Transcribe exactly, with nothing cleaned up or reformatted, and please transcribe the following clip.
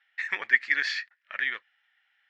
もできるし、あるいは